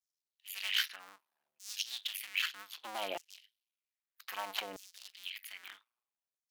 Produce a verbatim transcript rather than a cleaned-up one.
Zresztą można czasem śnić i na jawie. Wtrącił niby od niechcenia.